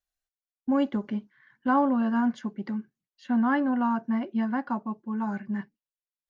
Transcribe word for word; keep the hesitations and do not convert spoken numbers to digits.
Muidugi, laulu- ja tantsupidu - see on ainulaadne ja väga populaarne.